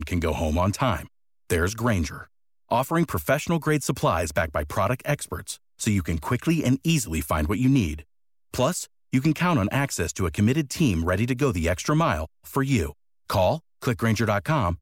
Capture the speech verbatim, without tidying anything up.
can go home on time. There's Grainger, offering professional-grade supplies backed by product experts so you can quickly and easily find what you need. Plus, you can count on access to a committed team ready to go the extra mile for you. Call, click Grainger dot com,